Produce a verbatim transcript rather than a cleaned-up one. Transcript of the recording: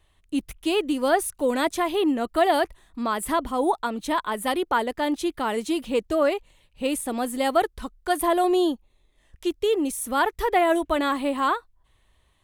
इतके दिवस कोणाच्याही नकळत माझा भाऊ आमच्या आजारी पालकांची काळजी घेतोय हे समजल्यावर थक्क झालो मी. किती निःस्वार्थ दयाळूपणा आहे हा.